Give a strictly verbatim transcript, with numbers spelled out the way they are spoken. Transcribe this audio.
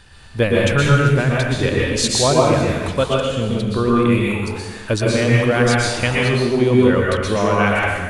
Then, turning his back to the dead, he squatted down and clutched Coon's burly ankles as a man grasps the handles of a wheelbarrow to draw it after him.